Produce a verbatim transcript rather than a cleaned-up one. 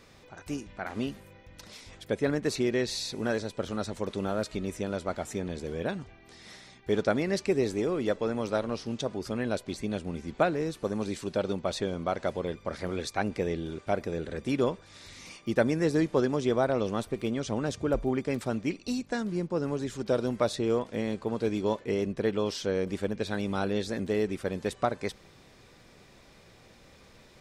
para ti, para mí. Especialmente si eres una de esas personas afortunadas que inician las vacaciones de verano. Pero también es que desde hoy ya podemos darnos un chapuzón en las piscinas municipales, podemos disfrutar de un paseo en barca por, el, por ejemplo, el estanque del Parque del Retiro. Y también desde hoy podemos llevar a los más pequeños a una escuela pública infantil y también podemos disfrutar de un paseo, eh, como te digo, eh, entre los eh, diferentes animales de diferentes parques.